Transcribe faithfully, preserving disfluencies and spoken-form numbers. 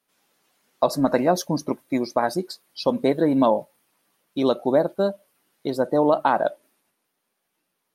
Els materials constructius bàsics són pedra i maó, i la coberta és de teula àrab.